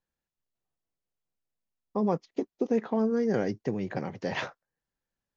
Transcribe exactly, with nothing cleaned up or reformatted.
まあまあ、チケット代変わらないなら行ってもいいかな、みたいな。